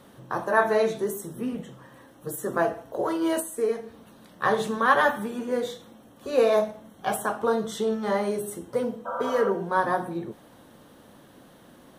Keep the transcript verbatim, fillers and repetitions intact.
Através desse vídeo, você vai conhecer as maravilhas que é essa plantinha, esse tempero maravilhoso.